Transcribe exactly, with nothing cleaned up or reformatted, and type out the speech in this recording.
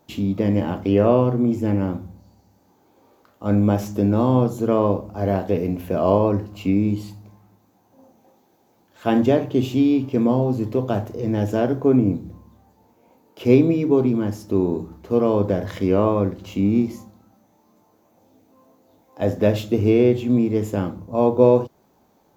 چیدن اغیار می زنم. آن مست ناز را عرق انفعال چیست؟ خنجر کشی که ما ز تو قطع نظر کنیم. کی می بریم از تو، تو را در خیال چیست؟ از دشت هجر می رسم آگاهی